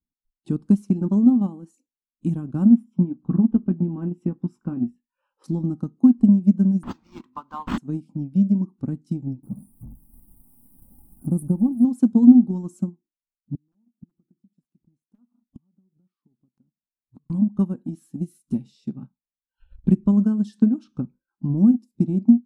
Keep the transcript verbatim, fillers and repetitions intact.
Тетка сильно волновалась, и рога на стене круто поднимались и опускались, словно какой-то невиданный зверь подал своих невидимых противников. Разговор велся полным голосом, но на патетических местах падал до шепота, громкого и свистящего. Предполагалось, что Лешка моет в передней